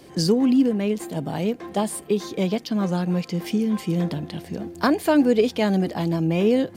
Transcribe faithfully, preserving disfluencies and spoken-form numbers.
so liebe Mails dabei, dass ich jetzt schon mal sagen möchte, vielen, vielen Dank dafür. Anfangen würde ich gerne mit einer Mail